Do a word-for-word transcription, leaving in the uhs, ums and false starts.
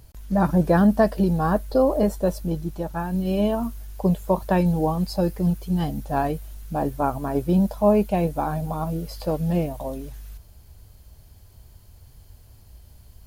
La reganta klimato estas mediteranea kun fortaj nuancoj kontinentaj, malvarmaj vintroj kaj varmaj someroj.